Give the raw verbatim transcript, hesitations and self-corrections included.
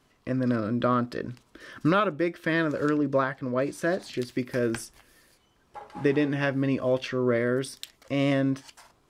and then an Undaunted. I'm not a big fan of the early black and white sets just because they didn't have many ultra rares, and